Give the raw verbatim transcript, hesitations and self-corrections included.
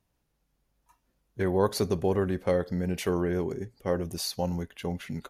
It works at the Butterley Park Miniature Railway, part of the Swanwick Junction Company.